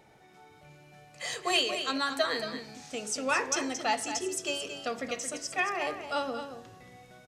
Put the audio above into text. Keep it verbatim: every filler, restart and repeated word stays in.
Wait, Wait I'm, not, I'm not done. done. Thanks for watching the Classy Cheapskate. Don't forget to subscribe. Oh.